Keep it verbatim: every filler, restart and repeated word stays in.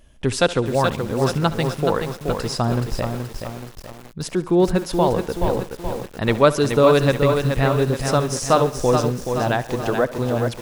After such a warning, there was nothing for it but to sign and pay. Mister Gould had swallowed the pill, and it was as though it had been compounded of some subtle poison that acted directly on his